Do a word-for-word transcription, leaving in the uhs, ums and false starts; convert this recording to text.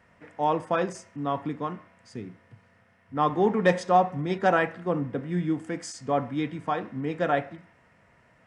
all files. Now click on save. Now go to desktop, make a right click on W U F X dot bat file, make a right click,